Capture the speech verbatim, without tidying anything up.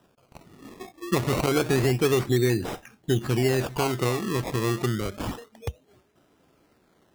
La façana presenta dos nivells, l'inferior és còncau i el segon convex.